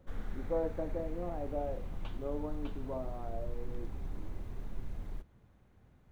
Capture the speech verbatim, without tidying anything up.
Because sometimes, you know, I got no money to buy